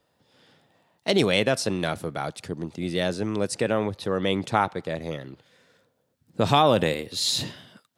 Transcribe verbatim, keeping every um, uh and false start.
Anyway, that's enough about Curb Enthusiasm. Let's get on with to our main topic at hand. The holidays.